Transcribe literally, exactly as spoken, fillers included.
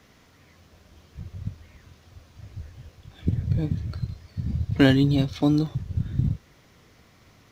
la línea de fondo